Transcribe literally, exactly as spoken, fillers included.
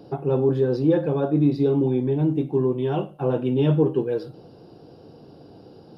la burgesia que va dirigir el moviment anticolonial a la Guinea Portuguesa.